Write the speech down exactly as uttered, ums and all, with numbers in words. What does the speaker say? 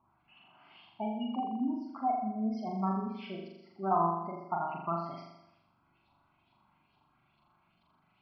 And we've got used cracked knees and muddy streets. Well, that's part of the process.